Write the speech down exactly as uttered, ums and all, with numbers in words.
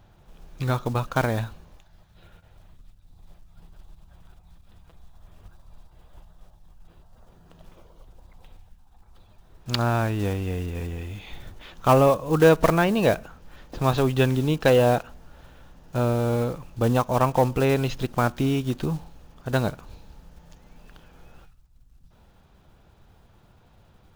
Nggak kebakar ya? Nah, iya iya iya iya. iya. Kalau udah pernah ini nggak? Semasa hujan gini kayak eh, banyak orang komplain listrik mati gitu. Ada nggak?